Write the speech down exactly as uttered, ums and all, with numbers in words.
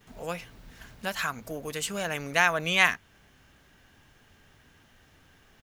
โอ๊ยแล้วถามกูกูจะช่วยอะไรมึงได้วันเนี้ย